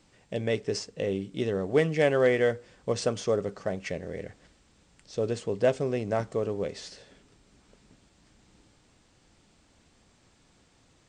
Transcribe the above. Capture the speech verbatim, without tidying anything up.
and make this a either a wind generator or some sort of a crank generator. So this will definitely not go to waste.